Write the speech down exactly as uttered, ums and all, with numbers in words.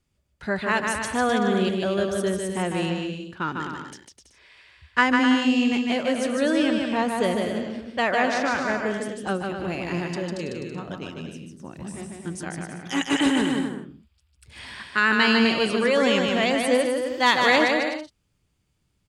perhaps tellingly ellipsis-heavy comment. I mean, it was really impressive. That restaurant represents... Oh, wait, I have to do Polydeni's voice. I'm sorry. I mean, it was really impressive. That restaurant...